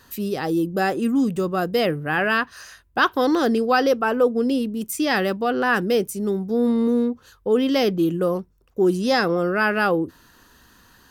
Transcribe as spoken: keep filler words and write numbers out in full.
fi àyè gba irú ìjọba bẹ́ẹ̀ rárá. Bákan náà ni Wálé Balógun ní ibi tí Ààrẹ Bọ́lá Ahmed Tinubu ń mú orílẹ̀-èdè lọ kò yé àwọn rárá o.